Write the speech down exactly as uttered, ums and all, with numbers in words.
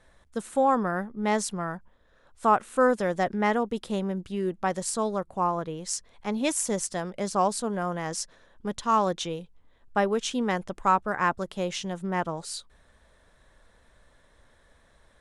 The former, Mesmer, thought further that metal became imbued by the solar qualities, and his system is also known as metallurgy, by which he meant the proper application of metals.